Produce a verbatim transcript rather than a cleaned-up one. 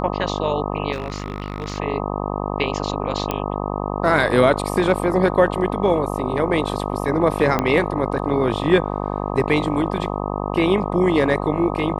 qual que é a sua opinião, assim, o que você pensa sobre o assunto? Ah, eu acho que você já fez um recorte muito bom, assim, realmente, tipo, sendo uma ferramenta, uma tecnologia, depende muito de quem empunha, né, como quem